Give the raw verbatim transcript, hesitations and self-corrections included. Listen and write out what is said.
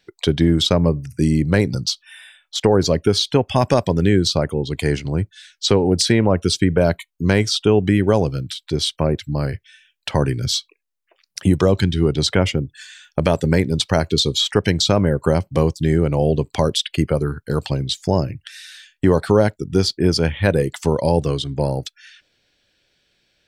to do some of the maintenance. Stories like this still pop up on the news cycles occasionally, so it would seem like this feedback may still be relevant despite my tardiness. You broke into a discussion about the maintenance practice of stripping some aircraft, both new and old, of parts to keep other airplanes flying. You are correct that this is a headache for all those involved.